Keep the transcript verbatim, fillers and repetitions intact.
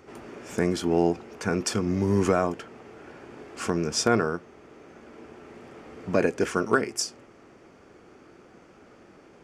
things will tend to move out from the center, but at different rates.